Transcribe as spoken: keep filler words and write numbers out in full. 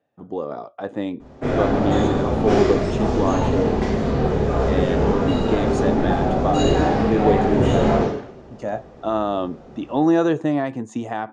a blowout. I think Buccaneers are gonna fold those cheap launches and be game set match by midway through the game. Okay. Um, the only other thing I can see happening